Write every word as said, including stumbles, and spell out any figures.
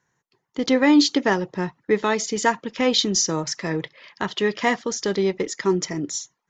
The deranged developer revised his application source code after a careful study of its contents.